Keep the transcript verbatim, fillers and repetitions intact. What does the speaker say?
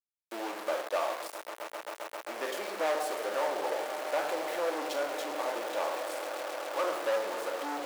ruled by dogs. In the three dogs of the long walk, Duck and Curly joined two other dogs. One of them was a